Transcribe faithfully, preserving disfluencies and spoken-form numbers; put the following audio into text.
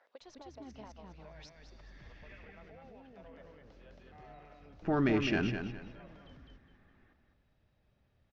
Which is, Which is my best cavalry horse? Formation.